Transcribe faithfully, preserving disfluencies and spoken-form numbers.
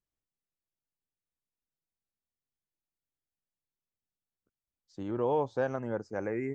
Sí, bro, o sea, en la universidad le dije